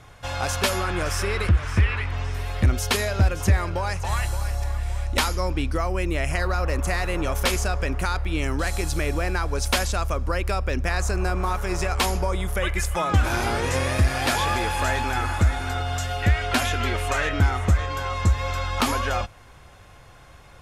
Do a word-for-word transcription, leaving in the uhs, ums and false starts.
I still run your city, and I'm still out of town, boy. Y'all gon' be growing your hair out and tatting your face up and copying records made when I was fresh off a breakup and passing them off as your own, boy. You fake as fuck. Oh, yeah. Y'all should be afraid now. Y'all should be afraid now. I'ma drop